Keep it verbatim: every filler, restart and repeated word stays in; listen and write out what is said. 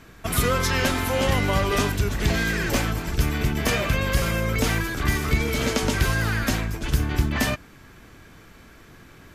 I'm searching for my love to be.